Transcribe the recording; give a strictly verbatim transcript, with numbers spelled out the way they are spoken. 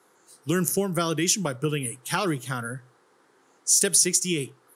Learn form validation by building a calorie counter. Step sixty-eight.